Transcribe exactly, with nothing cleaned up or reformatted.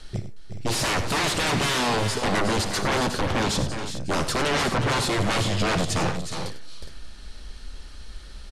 He said three straight games and at least twenty completions. He had twenty-one completions versus Georgia Tech.